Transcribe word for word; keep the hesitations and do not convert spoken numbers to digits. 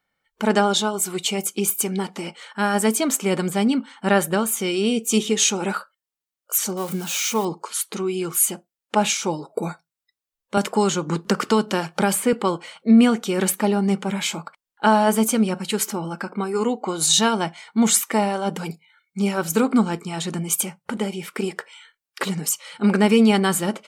Продолжал звучать из темноты, а затем следом за ним раздался и тихий шорох. Словно шелк струился по шелку. Под кожу будто кто-то просыпал мелкий раскаленный порошок, а затем я почувствовала, как мою руку сжала мужская ладонь. Я вздрогнула от неожиданности, подавив крик. Клянусь, мгновение назад